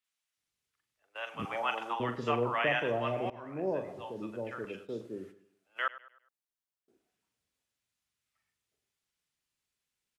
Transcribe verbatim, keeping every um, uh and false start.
And then when we went to the Lord's Supper, I added one more. I said he's also the church's